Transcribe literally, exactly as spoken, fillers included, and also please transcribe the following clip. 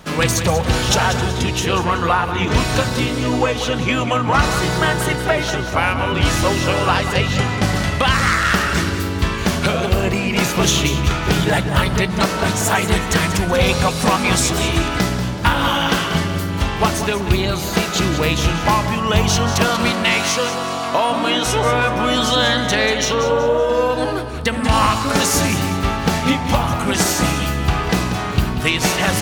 Restore childhood to children, livelihood continuation, human rights emancipation, family socialization. Bah! Heard it is machine. Be like minded, not excited. Time to wake up from your sleep. Ah! What's the real situation? Population termination or misrepresentation? Democracy, hypocrisy. This has